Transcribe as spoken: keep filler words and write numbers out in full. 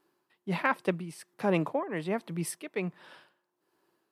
You have to be cutting corners. You have to be skipping.